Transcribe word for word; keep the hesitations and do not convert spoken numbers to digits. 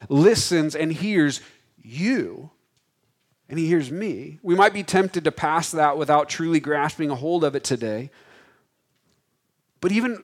listens and hears you, and he hears me. We might be tempted to pass that without truly grasping a hold of it today. But even